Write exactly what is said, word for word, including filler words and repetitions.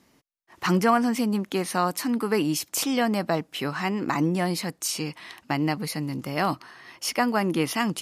방정원 선생님께서 천구백이십칠 년에 발표한 만년 셔츠 만나보셨는데요. 시간 관계상